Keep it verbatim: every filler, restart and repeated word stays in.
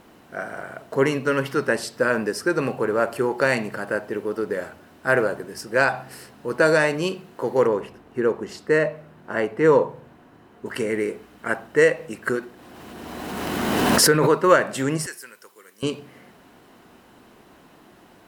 コリントの人たちとあるんですけども、これは教会に語っていることではあるわけですが、お互いに心を広くして相手を受け入れ合っていく。そのことはじゅうに節のところに